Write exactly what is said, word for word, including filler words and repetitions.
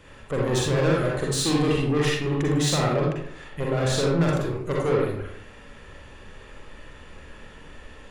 From his manner I could see that he wished me to be silent, and I said nothing accordingly.